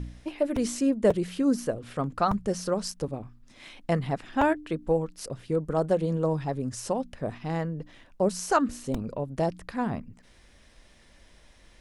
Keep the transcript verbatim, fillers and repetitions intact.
I have received a refusal from Countess Rostova, and have heard reports of your brother-in-law having sought her hand or something of that kind.